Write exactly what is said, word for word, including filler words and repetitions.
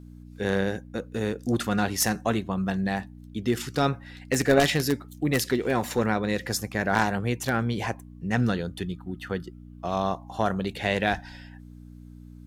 ö, ö, ö, útvonal, hiszen alig van benne időfutam. Ezek a versenyzők úgy néz ki, hogy olyan formában érkeznek erre a három hétre, ami hát nem nagyon tűnik úgy, hogy a harmadik helyre